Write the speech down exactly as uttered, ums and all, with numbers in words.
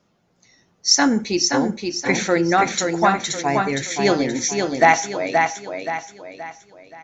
Some people, Some people prefer not prefer to quantify not their feelings, feelings that way. That way. That way. That way.